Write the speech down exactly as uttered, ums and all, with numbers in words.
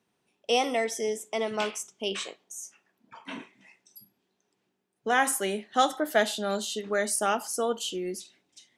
and nurses and amongst patients. Lastly, health professionals should wear soft-soled shoes